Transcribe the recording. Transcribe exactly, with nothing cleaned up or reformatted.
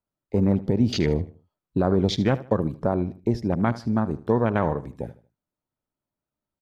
En el perigeo, la velocidad orbital es la máxima de toda la órbita.